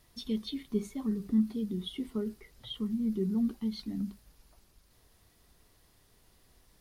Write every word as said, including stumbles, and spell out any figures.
L'indicatif dessert le comté de Suffolk sur l'île de Long Island.